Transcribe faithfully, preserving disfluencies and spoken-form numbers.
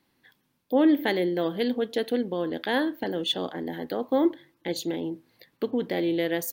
قل فلله الحجة البالغة فلو شاء لهداكم اجمعین. بگو دلیل رسالت